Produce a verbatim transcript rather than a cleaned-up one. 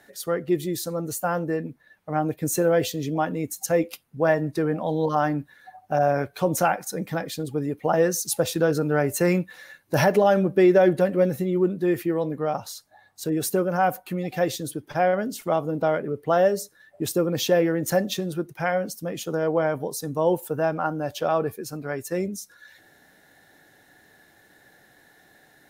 where it gives you some understanding around the considerations you might need to take when doing online uh, contact and connections with your players, especially those under eighteen. The headline would be, though, don't do anything you wouldn't do if you were on the grass. So you're still going to have communications with parents rather than directly with players. You're still going to share your intentions with the parents to make sure they're aware of what's involved for them and their child if it's under eighteens.